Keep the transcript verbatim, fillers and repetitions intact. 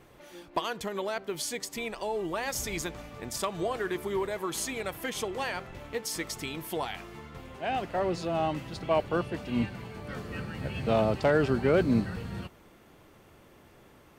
Bond turned a lap of sixteen oh last season, and some wondered if we would ever see an official lap at sixteen flat. Yeah, the car was um, just about perfect, and the tires were good, and